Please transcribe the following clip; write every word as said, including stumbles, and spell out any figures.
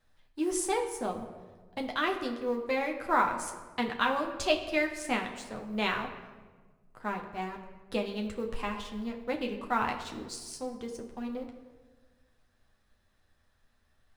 You said so, and I think you were very cross, and I won't take care of Sancho now, cried Bab, getting into a passion, yet ready to cry, she was so disappointed.